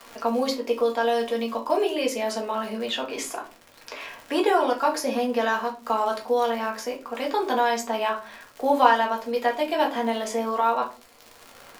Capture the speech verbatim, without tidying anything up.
joka muistitikulta löytyi niin koko milisiasemma oli hyvin shokissa. Videolla kaksi henkilöä hakkaavat kuoliaaksi koditonta naista ja kuvailevat, mitä tekevät hänelle seuraava.